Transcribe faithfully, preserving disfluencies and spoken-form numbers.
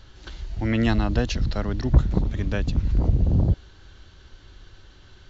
у меня на даче второй друг, передать им.